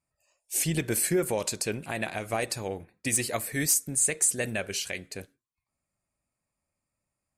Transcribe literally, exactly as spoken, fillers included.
Viele befürworteten eine Erweiterung, die sich auf höchstens sechs Länder beschränkte.